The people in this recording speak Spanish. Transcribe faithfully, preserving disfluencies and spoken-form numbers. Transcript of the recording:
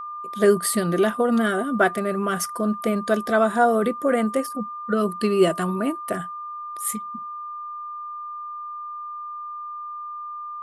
reducción de la jornada, va a tener más contento al trabajador y por ende su productividad aumenta. Sí.